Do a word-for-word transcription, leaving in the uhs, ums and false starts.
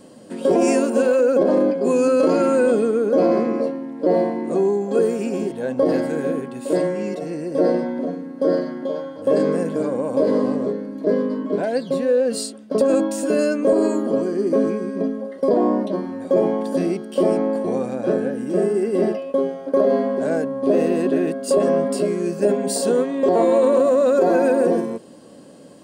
Hear the words, oh wait, I never defeated them at all. I just took them away and hoped they'd keep quiet. I'd better tend to them some more.